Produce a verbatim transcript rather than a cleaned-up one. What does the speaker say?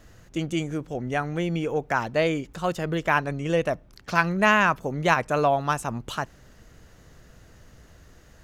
จริงๆคือผมยังไม่มีโอกาสได้เข้าใช้บริการอันนี้เลยแต่ครั้งหน้าผมอยากจะลองมาสัมผัส